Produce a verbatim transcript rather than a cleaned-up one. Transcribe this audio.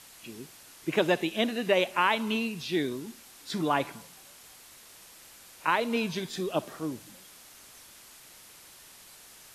you. Because at the end of the day, I need you to like me. I need you to approve me.